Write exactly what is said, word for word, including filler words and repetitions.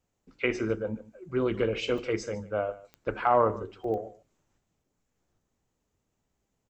cases have been really good at showcasing the, the power of the tool.